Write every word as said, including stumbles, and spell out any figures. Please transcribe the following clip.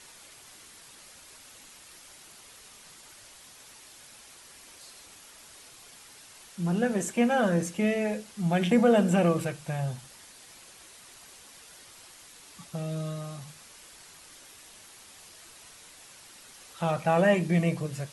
मतलब इसके ना इसके मल्टीपल आंसर हो सकते हैं। हाँ। हाँ, ताला एक भी नहीं खोल सकता।